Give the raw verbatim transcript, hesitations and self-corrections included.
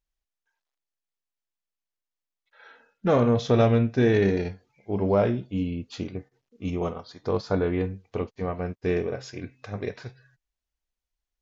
No, no, solamente Uruguay y Chile. Y bueno, si todo sale bien, próximamente Brasil también.